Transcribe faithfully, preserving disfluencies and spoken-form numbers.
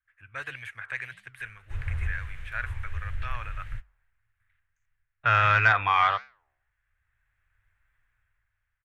البدل مش محتاج ان انت تبذل مجهود كتير قوي. مش عارف انت جربتها ولا لا. آه لا، ما اعرف.